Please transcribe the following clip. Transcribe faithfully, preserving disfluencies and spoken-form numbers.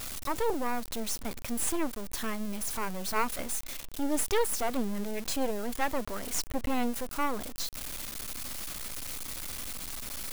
Although Walter spent considerable time in his father's office, he was still studying under a tutor with other boys, preparing for college.